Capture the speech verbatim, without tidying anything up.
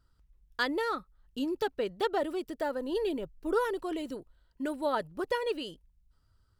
అన్నా, ఇంత పెద్ద బరువెత్తుతావని నేనెప్పుడూ అనుకోలేదు. నువ్వో అద్భుతానివి!